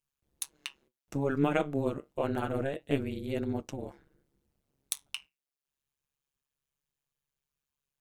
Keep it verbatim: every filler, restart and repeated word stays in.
Thuol marabuor onarore e wi yien motwo.